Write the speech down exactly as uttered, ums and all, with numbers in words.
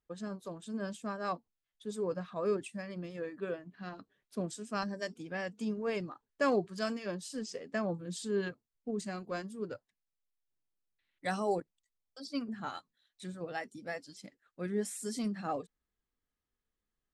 我上总是能刷到，就是我的好友圈里面有一个人，他总是发他在迪拜的定位嘛，但我不知道那个人是谁，但我们是互相关注的。然后我私信他，就是我来迪拜之前，我就私信他，我